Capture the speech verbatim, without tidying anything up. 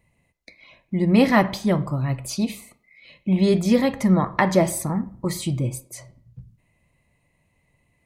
Le Merapi, encore actif, lui est directement adjacent au sud-est.